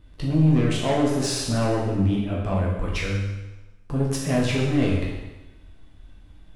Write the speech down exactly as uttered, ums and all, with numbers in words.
To me, there's always the smell of the meat about a butcher, but it's as you're made.